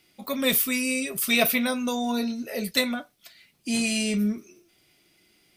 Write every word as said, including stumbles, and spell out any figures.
poco me fui, fui afinando el, el tema y